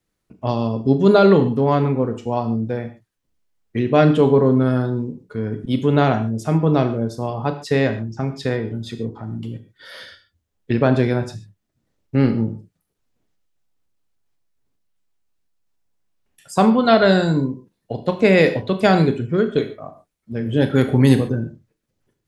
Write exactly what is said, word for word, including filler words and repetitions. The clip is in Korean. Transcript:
어, 무분할로 운동하는 거를 좋아하는데, 일반적으로는 그 이 분할 아니면 삼 분할로 해서 하체 아니면 상체 이런 식으로 가는 게 일반적이긴 하지. 음, 음. 삼 분할은 어떻게, 어떻게 하는 게 좀 효율적일까? 나 요즘에 그게 고민이거든.